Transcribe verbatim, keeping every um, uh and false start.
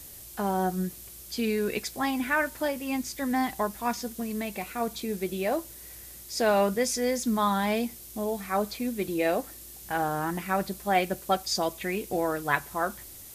um, to explain how to play the instrument or possibly make a how-to video. So this is my little how-to video uh, on how to play the plucked psaltery or lap harp.